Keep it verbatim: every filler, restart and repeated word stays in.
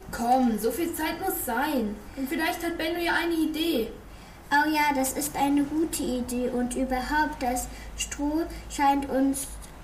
Komm, so viel Zeit muss sein. Und vielleicht hat Benno ja eine Idee. Oh ja, das ist eine gute Idee. Und überhaupt, das Stroh scheint uns